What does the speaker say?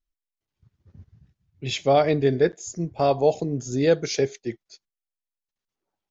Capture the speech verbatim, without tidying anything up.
Ich war in den letzten paar Wochen sehr beschäftigt.